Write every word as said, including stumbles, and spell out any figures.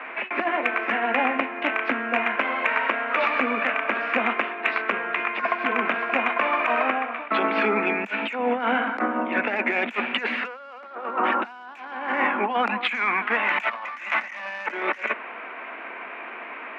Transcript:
이러다가 죽겠어. I want you back.